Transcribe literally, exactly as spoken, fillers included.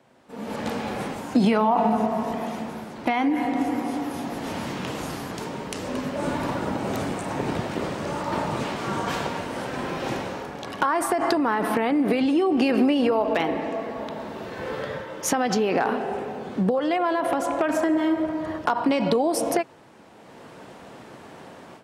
Ja. Ben. I said to my friend, will you give me your pen? समझिएगा, बोलने वाला first person है, अपने दोस्त से